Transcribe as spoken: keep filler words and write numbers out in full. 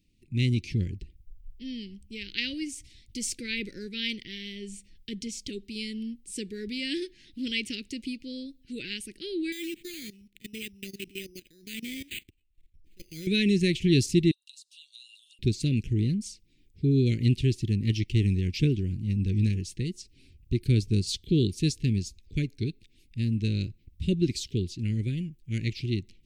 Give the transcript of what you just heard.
manicured. Mm, yeah, I always describe Irvine as a dystopian suburbia when I talk to people who ask, like, oh, where are you from? And they have no idea what Irvine is. Irvine is actually a city to some Koreans who are interested in educating their children in the United States because the school system is quite good, and the public schools in Irvine are actually